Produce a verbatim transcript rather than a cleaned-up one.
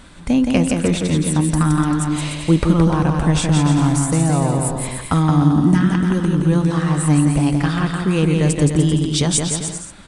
I think as Christians sometimes we put a lot of pressure on ourselves, um, not really realizing that God created us to be just